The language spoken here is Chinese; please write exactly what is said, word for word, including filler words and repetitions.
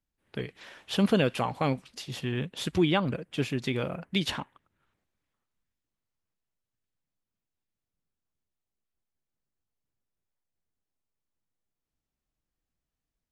对，身份的转换其实是不一样的，就是这个立场。